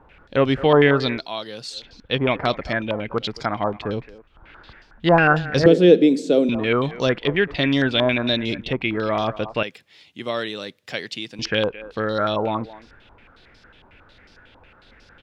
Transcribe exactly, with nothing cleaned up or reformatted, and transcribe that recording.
It'll be four years in August, if you don't count the pandemic, which is kind of hard to. Yeah. Especially it being so new. Like, if you're ten years in and then you take a year off, it's like you've already, like, cut your teeth and shit for a long